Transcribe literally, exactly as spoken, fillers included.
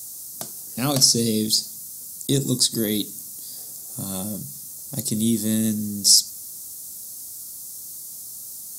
Now it's saved. It looks great. Uh, I can even